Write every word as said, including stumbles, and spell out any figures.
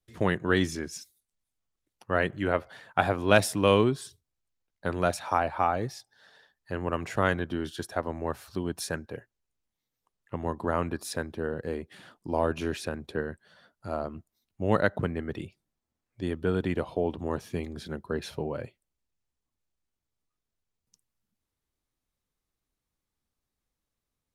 point raises, right? You have, I have less lows and less high highs. And what I'm trying to do is just have a more fluid center, a more grounded center, a larger center, um, more equanimity, the ability to hold more things in a graceful way.